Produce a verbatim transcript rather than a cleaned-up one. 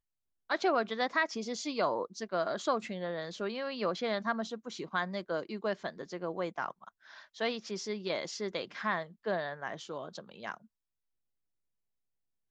而且我觉得它其实是有这个受群的人说，因为有些人他们是不喜欢那个玉桂粉的这个味道嘛，所以其实也是得看个人来说怎么样。